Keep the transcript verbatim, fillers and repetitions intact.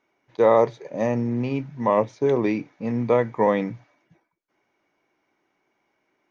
Charge and kneed Marcelli in the groin.